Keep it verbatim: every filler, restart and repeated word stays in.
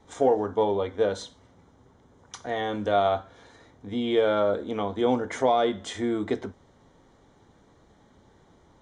forward bow like this. And uh, the uh, you know the owner tried to get the